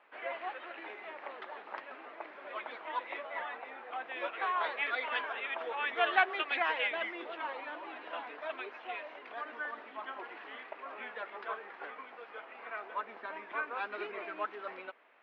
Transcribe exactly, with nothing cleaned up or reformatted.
Well, let me try, let me try, let me try. Some excuse. What is that? What is the meaning?